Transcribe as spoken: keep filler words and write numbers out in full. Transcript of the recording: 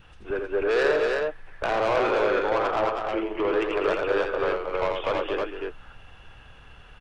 زلزله در حال ما از این دوره که بالاخره پارسال که